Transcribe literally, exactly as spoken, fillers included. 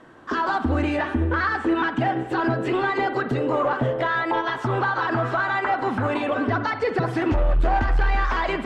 Avapurira asi maketsa nodzinga nekudzingurwa kana vasungwa vanofara nekuvhurirwa ndakati tasimotora shaya ari